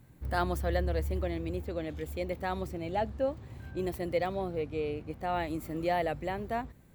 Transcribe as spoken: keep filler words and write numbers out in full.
Estábamos hablando recién con el ministro y con el presidente, estábamos en el acto y nos enteramos de que, que estaba incendiada la planta.